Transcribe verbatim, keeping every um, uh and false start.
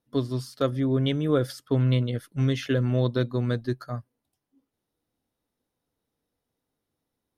pozostawiło niemiłe wspomnienie w umyśle młodego medyka.